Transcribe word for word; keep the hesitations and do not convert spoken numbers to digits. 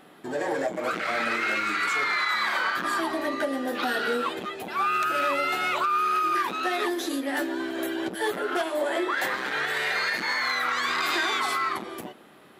Yun na lang, wala pala sa kamali ng lilusot. Okay naman pala magbago. Pero, parang hirap. Parang bawal.